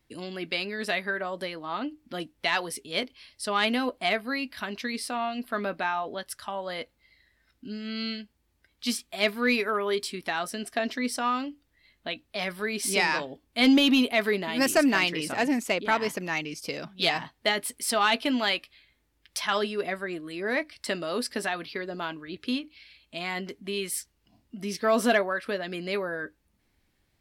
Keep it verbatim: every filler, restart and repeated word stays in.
the only bangers I heard all day long. Like, that was it. So I know every country song from about, let's call it, mm, just every early two thousands country song. Like, every single, yeah. and maybe every nineties. Some nineties. Song. I was going to say, probably yeah. some nineties, too. Yeah. yeah. That's, so I can, like, tell you every lyric to most, because I would hear them on repeat. And these, these girls that I worked with, I mean, they were